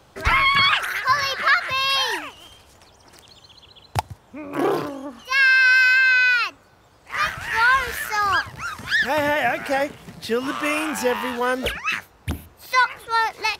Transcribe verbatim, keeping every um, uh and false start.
Polly Poppy! Dad! Let's go, Socks! Hey, hey, okay. Chill the beans, everyone. Socks won't let